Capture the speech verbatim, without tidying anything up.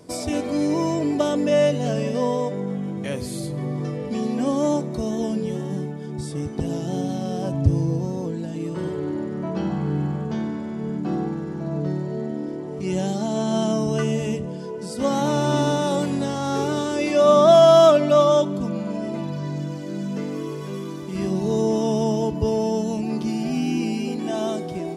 Sigumba mbela yo. Yes. Minokonyo sedatola yo. Yahweh zwana yo lokumu. Yo bongina ke.